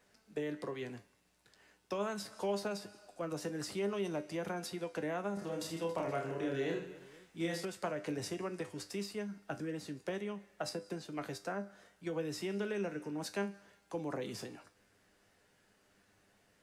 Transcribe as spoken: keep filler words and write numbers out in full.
de Él provienen. Todas cosas, cuando en el cielo y en la tierra han sido creadas, lo han sido para la gloria de Él. Y esto es para que le sirvan de justicia, admiren su imperio, acepten su majestad y obedeciéndole le reconozcan como Rey y Señor.